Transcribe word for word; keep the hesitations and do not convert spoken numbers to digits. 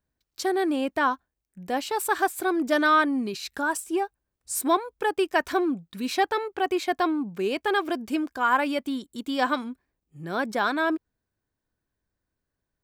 कश्चन नेता दशसहस्रं जनान् निष्कास्य स्वं प्रति कथं द्विशतं प्रतिशतं वेतनवृद्धिं कारयति इति अहं न जानामि।